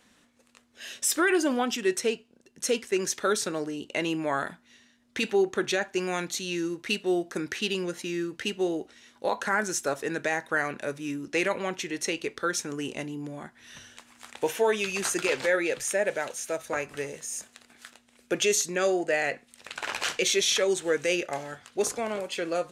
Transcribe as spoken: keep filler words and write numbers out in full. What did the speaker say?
Spirit doesn't want you to take take things personally anymore. People projecting onto you, people competing with you, people, all kinds of stuff in the background of you. They don't want you to take it personally anymore. Before, you used to get very upset about stuff like this. But just know that it just shows where they are. What's going on with your love